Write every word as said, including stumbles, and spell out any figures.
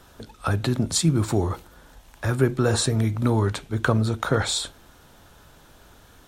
I didn't see before. Every blessing ignored becomes a curse.